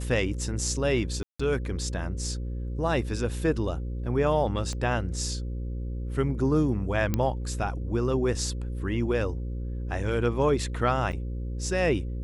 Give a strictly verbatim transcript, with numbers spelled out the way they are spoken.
fate and slaves of circumstance. Life is a fiddler, and we all must dance. From gloom where mocks that will-o'-wisp free will, I heard a voice cry, say,